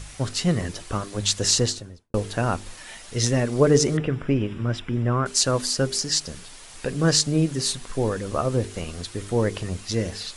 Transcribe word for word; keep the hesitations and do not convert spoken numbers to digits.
well, tenet upon which the system is built up is that what is incomplete must be not self-subsistent, but must need the support of other things before it can exist.